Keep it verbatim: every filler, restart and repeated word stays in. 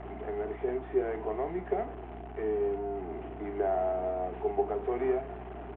emergencia económica eh, y la convocatoria